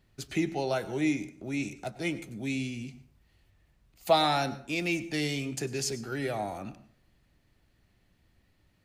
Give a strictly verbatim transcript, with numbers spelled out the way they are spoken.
It's people like we, we, I think we find anything to disagree on